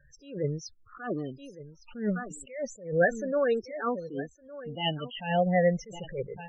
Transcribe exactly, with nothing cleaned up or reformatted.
Stephen's presence proved scarcely less annoying to Elsie than the child had anticipated.